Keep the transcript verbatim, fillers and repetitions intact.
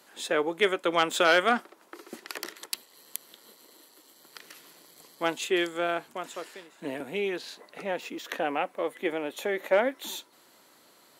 So we'll give it the once over. Once you've uh, once I've finished. Now here's how she's come up. I've given her two coats.